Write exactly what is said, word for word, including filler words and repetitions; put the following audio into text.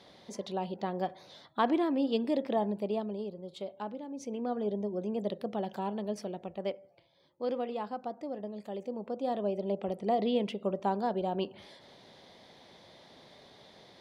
Settle ஆகிட்டாங்க. அபிராமி எங்கே இருக்கிறாருன்னு தெரியாமலே இருந்துச்சு. அபிராமி சினிமாவில் இருந்து ஒதுங்கியதற்கு பல காரணங்கள் சொல்லப்பட்டது. ஒரு வழியாக பத்து வருடங்கள் கழித்து முப்பத்தி ஆறு வயது நிலை படத்தில் ரீஎன்ட்ரி கொடுத்தாங்க அபிராமி.